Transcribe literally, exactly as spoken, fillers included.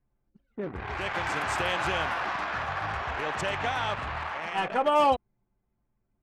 Dickinson stands in. He'll take off. Yeah, come on.